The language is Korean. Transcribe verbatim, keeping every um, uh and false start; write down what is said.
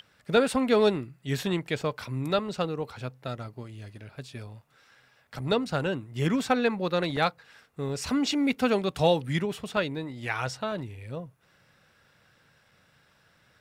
그 다음에 성경은 예수님께서 감람산으로 가셨다라고 이야기를 하지요. 감람산은 예루살렘보다는 약 삼십 미터 정도 더 위로 솟아있는 야산이에요.